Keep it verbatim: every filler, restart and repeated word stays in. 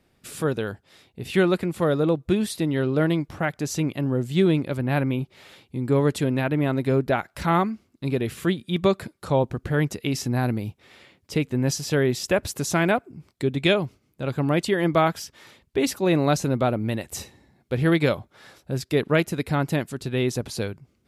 further. If you're looking for a little boost in your learning, practicing, and reviewing of anatomy, you can go over to anatomy on the go dot com and get a free ebook called Preparing to Ace Anatomy. Take the necessary steps to sign up. Good to go. That'll come right to your inbox, basically in less than about a minute. But here we go. Let's get right to the content for today's episode.